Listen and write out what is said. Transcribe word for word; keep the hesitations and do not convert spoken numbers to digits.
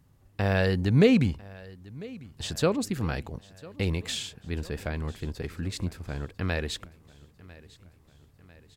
Uh, de maybe. Uh, de maybe. Dat is hetzelfde als die van mij komt. één x, Willem twee Feyenoord, Willem twee verliest niet van Feyenoord. En mijn risk.